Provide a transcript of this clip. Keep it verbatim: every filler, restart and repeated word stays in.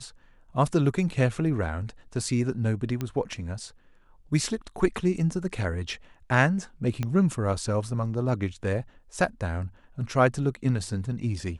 After looking carefully round to see that nobody was watching us, we slipped quickly into the carriage and, making room for ourselves among the luggage there, sat down and tried to look innocent and easy.